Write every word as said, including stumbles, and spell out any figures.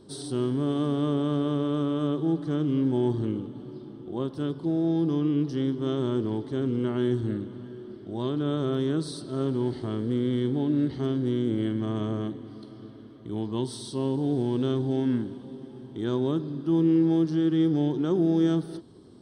السماء كالمهل وتكون الجبال كالعهن ولا يسأل حميم حميما يبصرونهم يود المجرم لو يفتح